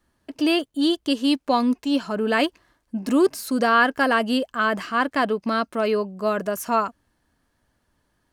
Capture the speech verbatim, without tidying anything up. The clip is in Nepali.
लेखकले यी केही पङ्क्तिहरूलाई द्रुत सुधारका लागि आधारका रूपमा प्रयोग गर्दछ।